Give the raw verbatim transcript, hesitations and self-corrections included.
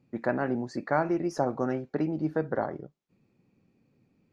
I canali musicali risalgono ai primi di febbraio.